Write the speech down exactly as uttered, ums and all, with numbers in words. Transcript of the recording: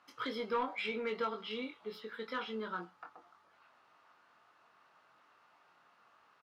Président, Jigme Dorji, le secrétaire général.